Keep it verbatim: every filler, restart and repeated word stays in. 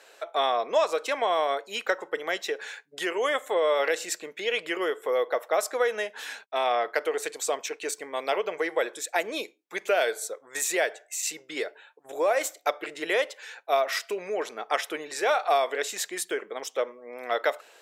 Ну а затем, и, как вы понимаете, героев Российской империи, героев Кавказской войны, которые с этим самым черкесским народом воевали. То есть они пытаются взять себе власть, определять, что можно, а что нельзя в российской истории. Потому что Кавказ